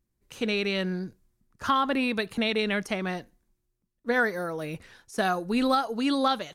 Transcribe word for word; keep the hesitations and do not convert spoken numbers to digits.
Canadian comedy, but Canadian entertainment very early. So we love we love it.